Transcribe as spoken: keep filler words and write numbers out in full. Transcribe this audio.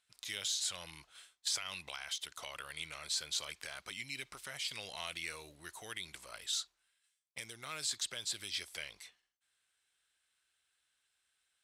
just some sound blaster card or any nonsense like that, but you need a professional audio recording device. And they're not as expensive as you think.